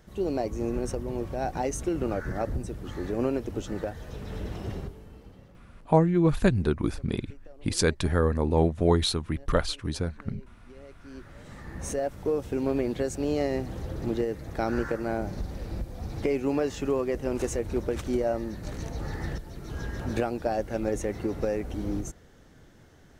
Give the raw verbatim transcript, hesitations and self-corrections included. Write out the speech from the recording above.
To the magazines मैंने सब लोगों को कहा, I still do not know, आप उनसे पूछ लीजिए, उन्होंने तो कुछ नहीं कहा. Are you offended with me? He said to her in a low voice of repressed resentment. Saif को फिल्मों में इंटरेस्ट नहीं है, मुझे काम नहीं करना. कई रूमर्स शुरू हो गए थे उनके सेट के ऊपर कि ड्रंक आया था मेरे सेट के ऊपर कि